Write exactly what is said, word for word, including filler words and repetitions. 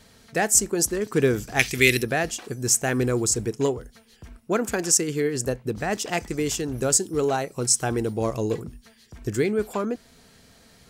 That sequence there could have activated the badge if the stamina was a bit lower. What I'm trying to say here is that the badge activation doesn't rely on stamina bar alone. The drain requirement